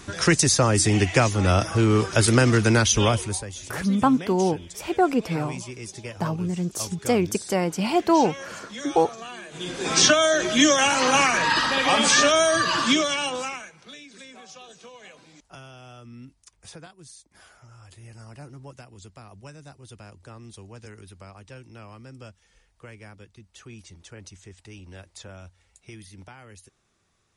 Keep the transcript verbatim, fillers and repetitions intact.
criticising the governor who, as a member of the National Rifle Association. 금방 또 새벽이 돼요. 나 오늘은 진짜 일찍 자야지 해도 뭐. Sir, you are out of line. I'm sure you are out of line. Please leave this auditorium. Um, so that was. You know, I don't know what that was about. Whether that was about guns or whether it was about, I don't know. I remember Greg Abbott did tweet in twenty fifteen that uh, he was embarrassed.